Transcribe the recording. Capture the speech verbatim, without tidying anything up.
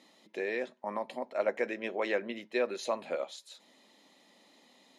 En entrant à l'Académie royale militaire de Sandhurst.